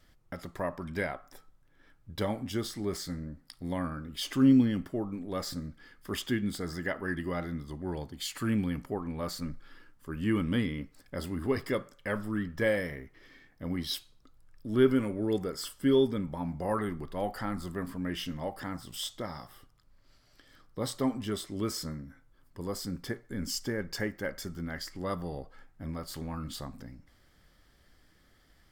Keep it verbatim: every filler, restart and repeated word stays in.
at the proper depth. Don't just listen, learn. Extremely important lesson for students as they got ready to go out into the world. Extremely important lesson for you and me as we wake up every day and we live in a world that's filled and bombarded with all kinds of information, all kinds of stuff. Let's don't just listen, but let's in- instead take that to the next level and let's learn something.